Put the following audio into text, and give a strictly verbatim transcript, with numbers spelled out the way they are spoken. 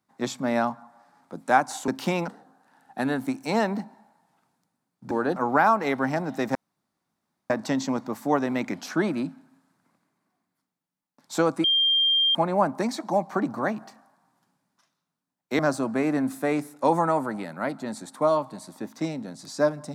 Ishmael. But that's the king. And then at the end, around Abraham that they've had tension with before, they make a treaty. So at the twenty-one, things are going pretty great. Abraham has obeyed in faith over and over again, right? Genesis twelve, Genesis fifteen, Genesis seventeen.